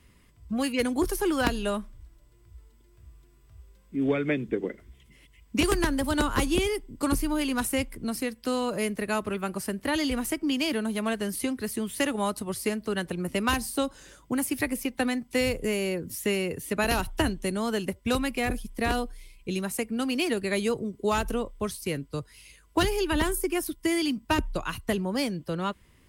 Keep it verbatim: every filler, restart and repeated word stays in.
Muy bien, un gusto saludarlo. Igualmente, bueno. Diego Hernández, bueno, ayer conocimos el IMASEC, ¿no es cierto?, entregado por el Banco Central. El IMASEC minero nos llamó la atención, creció un cero coma ocho por ciento durante el mes de marzo, una cifra que ciertamente eh, se separa bastante, ¿no?, del desplome que ha registrado el IMASEC no minero, que cayó un cuatro por ciento. ¿Cuál es el balance que hace usted del impacto hasta el momento, ¿no?,